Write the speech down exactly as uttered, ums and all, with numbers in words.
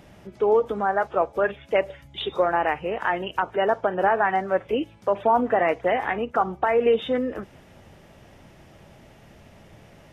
तो तुम्हाला proper steps शिकवणार आहे आणि आपल्याला पंधरा गाण्यांवरती परफॉर्म करायचं आहे आणि कंपायलेशन